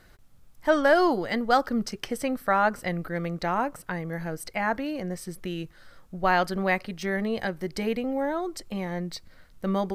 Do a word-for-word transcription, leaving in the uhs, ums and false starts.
Hello and welcome to Kissing Frogs and Grooming Dogs. I am your host Abby, and this is the wild and wacky journey of the dating world and the mobile